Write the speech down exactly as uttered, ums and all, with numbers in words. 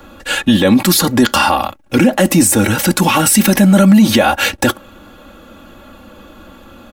لم تصدقها. رأت الزرافة عاصفة رملية تق